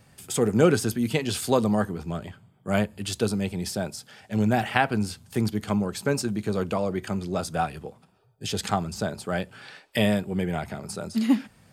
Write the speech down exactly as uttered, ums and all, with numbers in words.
sort of noticed this, but you can't just flood the market with money, right? It just doesn't make any sense. And when that happens, things become more expensive because our dollar becomes less valuable. It's just common sense, right? And, well, maybe not common sense.